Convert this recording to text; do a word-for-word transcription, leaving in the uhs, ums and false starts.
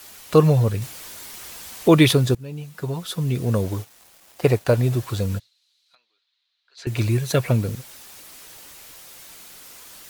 Actor महरै addition जोबनायनि गोबाव समनि उनावबो केरेक्टारनि दुखुजोंनो आंबो गोसो गिलिर जाफ्लांदोंमोन।